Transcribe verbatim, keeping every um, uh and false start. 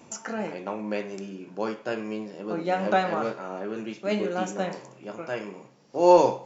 I now man already boy time means haven't haven't haven't uh haven't reach puberty now young time oh